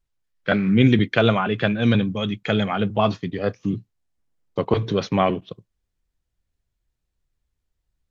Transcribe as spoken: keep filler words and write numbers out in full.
كان مين اللي بيتكلم عليه؟ كان امينيم بيقعد يتكلم عليه في بعض فيديوهات ليه، فكنت بسمع له بصراحه.